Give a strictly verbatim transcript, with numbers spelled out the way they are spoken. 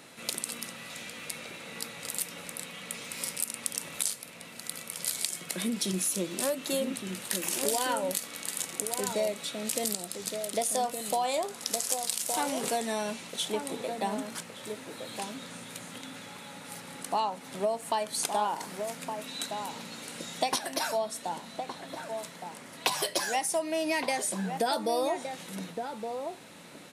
Ginseng again. Wow. Wow. The champion of There's a foil. There's a foil. I'm gonna actually I'm put it down. Actually put it down. Wow, raw five star. Wow. Raw five star. Tech four star. Tech four star. WrestleMania, there's double. Double.